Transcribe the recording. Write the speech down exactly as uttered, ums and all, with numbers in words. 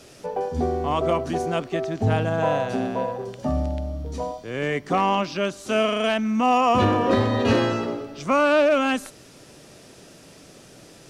encore plus snob que tout à l'heure. Et quand je serai mort, je veux un